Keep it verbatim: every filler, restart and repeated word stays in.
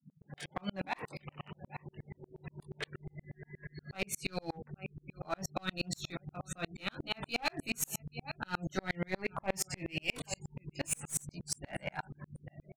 from the back. Place your, your ice binding strip upside down. Now if you have this um, join really close to the edge, just stitch that out.